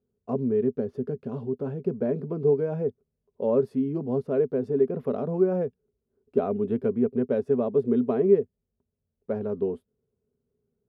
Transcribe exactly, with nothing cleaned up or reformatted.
اب میرے پیسے کا کیا ہوتا ہے کہ بینک بند ہو گیا ہے اور سی ای او بہت سارے پیسے لے کر فرار ہو گیا ہے؟ کیا مجھے کبھی اپنے پیسے واپس مل پائیں گے؟ پہلا دوست: